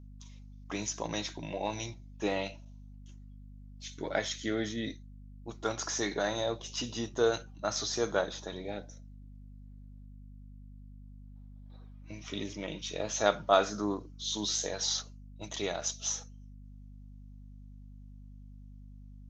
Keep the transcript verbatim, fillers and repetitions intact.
principalmente como homem, tem. Tipo, acho que hoje o tanto que você ganha é o que te dita na sociedade, tá ligado? Infelizmente, essa é a base do sucesso, entre aspas.